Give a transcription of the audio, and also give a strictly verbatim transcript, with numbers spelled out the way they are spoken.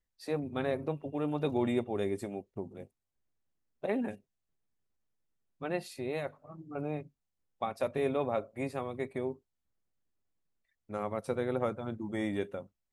সে মানে একদম পুকুরের মধ্যে গড়িয়ে পড়ে গেছে মুখ টুকরে, তাই না? মানে সে এখন মানে বাঁচাতে এলো, ভাগ্যিস আমাকে কেউ না বাঁচাতে গেলে হয়তো আমি ডুবেই যেতাম।